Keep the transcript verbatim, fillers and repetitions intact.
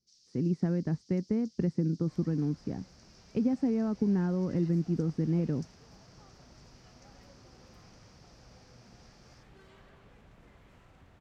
Elizabeth Astete presentó su renuncia. Ella se había vacunado el veintidós de enero.